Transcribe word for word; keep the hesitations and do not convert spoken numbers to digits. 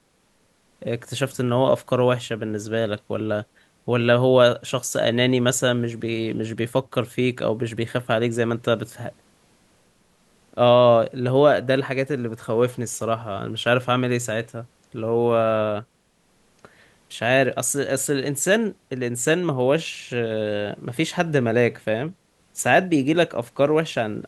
اكتشفت ان هو افكاره وحشة بالنسبة لك، ولا ولا هو شخص اناني مثلا، مش بي مش بيفكر فيك او مش بيخاف عليك زي ما انت بتح... اه، اللي هو ده الحاجات اللي بتخوفني الصراحة، انا مش عارف اعمل ايه ساعتها. اللي هو مش عارف، اصل اصل الانسان الانسان ما هوش، آه، ما فيش حد ملاك، فاهم؟ ساعات بيجي لك افكار وحشة عن